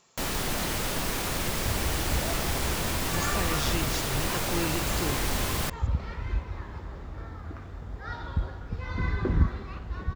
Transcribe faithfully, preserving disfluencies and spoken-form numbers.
Какая женщина, не такое лицо.